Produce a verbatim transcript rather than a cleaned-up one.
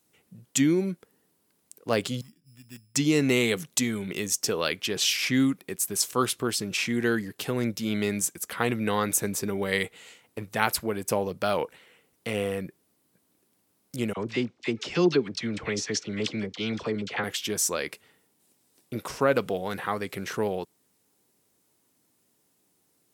Doom, like the D N A of Doom is to like just shoot. It's this first person shooter. You're killing demons. It's kind of nonsense in a way. And that's what it's all about. And, you know, they, they killed it with Doom twenty sixteen, making the gameplay mechanics just like incredible in how they control